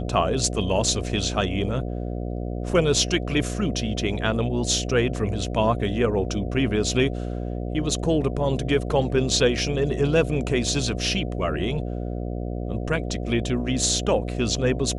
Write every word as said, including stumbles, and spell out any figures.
dramatized the loss of his hyena. When a strictly fruit-eating animal strayed from his park a year or two previously, he was called upon to give compensation in eleven cases of sheep worrying, and practically to restock his neighbor's